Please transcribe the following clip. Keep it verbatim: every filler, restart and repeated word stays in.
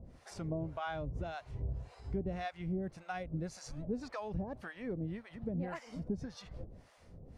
Simone Biles. Uh, good to have you here tonight. And this is this is old hat for you. I mean, you, you've been yeah. here. This is